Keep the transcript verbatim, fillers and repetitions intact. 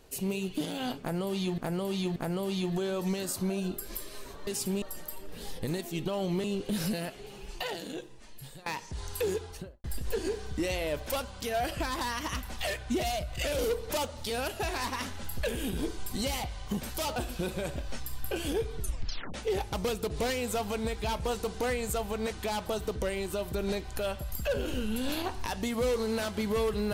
me. I know you, I know you, I know you will miss me. It's me. And if you don't mean yeah, fuck you. Yeah, fuck you. Yeah, fuck. I bust the brains of a nigga, I bust the brains of a nigga, I bust the brains of the nigga. I be rolling, I be rolling.